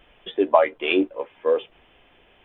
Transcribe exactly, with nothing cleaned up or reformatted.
listed by date of first